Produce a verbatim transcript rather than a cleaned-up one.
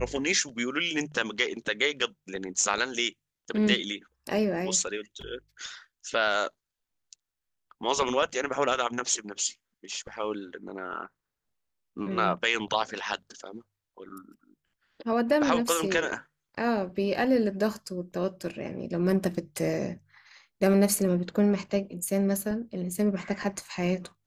يعرفونيش وبيقولوا لي انت جاي انت جاي جد، يعني انت زعلان ليه؟ انت متضايق امم. ليه؟ ايوه، ايوه. بص عليه قلت فمعظم الوقت يعني بحاول ادعم نفسي بنفسي، مش بحاول ان انا ان انا امم. ابين ضعفي لحد، فاهمه؟ وال- هو الدعم بحاول قدر النفسي الامكان. اه بيقلل الضغط والتوتر، يعني لما انت بت الدعم النفسي لما بتكون محتاج انسان، مثلا الانسان بيبقى محتاج حد في حياته